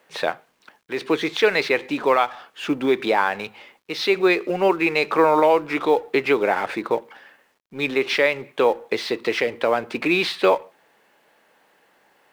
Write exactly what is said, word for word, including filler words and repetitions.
L'esposizione si articola su due piani e segue un ordine cronologico e geografico: millecento e settecento avanti Cristo,